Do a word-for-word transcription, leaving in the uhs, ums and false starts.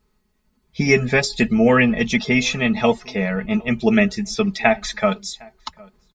He invested more in education and health care and implemented some tax cuts.